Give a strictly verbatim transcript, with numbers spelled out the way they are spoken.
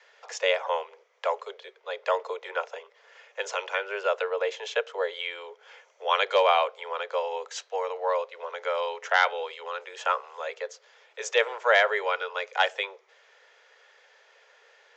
stay at home, don't go do, like don't go do nothing. And sometimes there's other relationships where you want to go out, you want to go explore the world, you want to go travel, you want to do something. Like it's it's different for everyone, and like I think